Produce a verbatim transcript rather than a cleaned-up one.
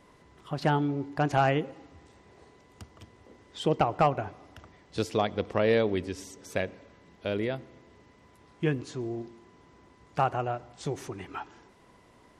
好像刚才所祷告的 ，Just like the prayer we just said earlier. 愿主大大的祝福你们。